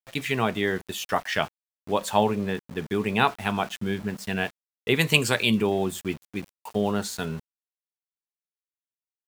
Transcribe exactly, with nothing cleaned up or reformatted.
gives you an idea of the structure, what's holding the, the building up, how much movement's in it. Even things like indoors with, with cornice and